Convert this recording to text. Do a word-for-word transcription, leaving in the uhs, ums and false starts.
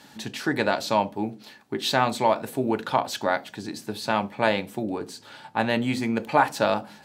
to trigger that sample, which sounds like the forward cut scratch because it's the sound playing forwards, and then using the platter